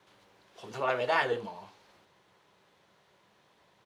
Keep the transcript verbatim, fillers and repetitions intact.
ผมทำอะไรไม่ได้เลยหมอ